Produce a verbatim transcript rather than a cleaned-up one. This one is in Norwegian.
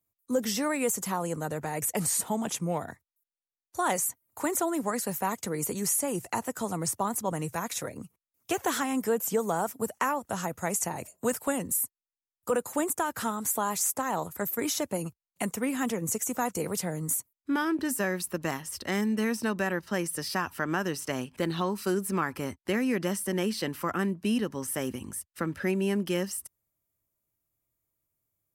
luxurious Italian leather bags, and so much more. Plus, Quince only works with factories that use safe, ethical, and responsible manufacturing. Get the high-end goods you'll love without the high price tag with Quince. Go to quince.com slash style for free shipping and three sixty-five day returns. Mom deserves the best, and there's no better place to shop for Mother's Day than Whole Foods Market. They're your destination for unbeatable savings, from premium gifts